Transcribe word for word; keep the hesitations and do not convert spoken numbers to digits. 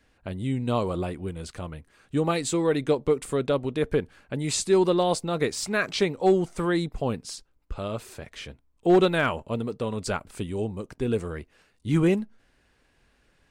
and you know a late winner's coming. Your mate's already got booked for a double dipping, and you steal the last nugget, snatching all three points. Perfection. Order now on the McDonald's app for your McDelivery. You in?